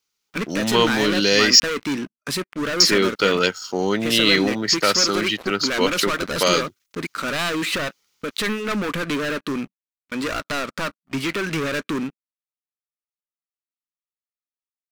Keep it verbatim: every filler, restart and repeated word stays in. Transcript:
Uma mulher seu telefone e uma estação de transporte ocupado. तरी खऱ्या आयुष्यात प्रचंड मोठ्या ढिगाऱ्यातून म्हणजे आता अर्थात डिजिटल ढिगाऱ्यातून